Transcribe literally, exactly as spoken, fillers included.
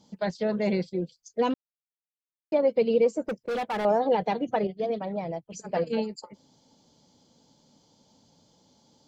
Pasión de Jesús. La de feligreses se espera para horas de la tarde y para el día de mañana. Eh,